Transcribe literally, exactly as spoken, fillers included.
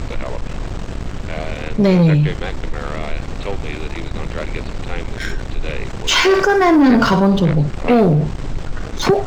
the helicopter. Uh, and 네. Secretary McNamara told me that he was going to try to get some time with you today. 최근에는 가본 적 없고 속